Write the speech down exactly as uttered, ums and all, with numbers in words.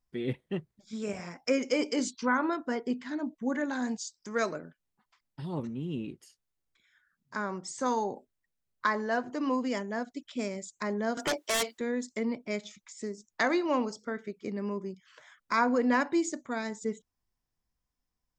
Yeah, it, it is drama, but it kind of borderlines thriller. Oh, neat. Um, so I love the movie. I love the cast. I love the actors and the actresses. Everyone was perfect in the movie. I would not be surprised if